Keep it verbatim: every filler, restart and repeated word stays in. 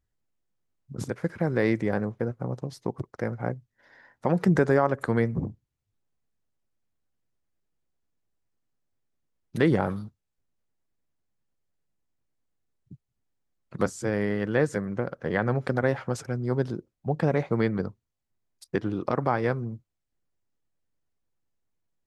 بس الفكرة العيد يعني وكده، فما تعوز تخرج تعمل حاجة، فممكن تضيع لك يومين. ليه يا عم؟ بس آه، لازم ده يعني. أنا ممكن أريح مثلا يوم ال... ممكن أريح يومين منهم، الأربع أيام.